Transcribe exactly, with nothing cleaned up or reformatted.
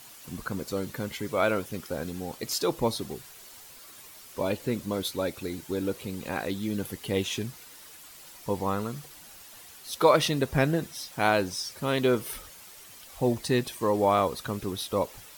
and become its own country, but I don't think that anymore. It's still possible, but I think most likely we're looking at a unification of Ireland. Scottish independence has kind of halted for a while. It's come to a stop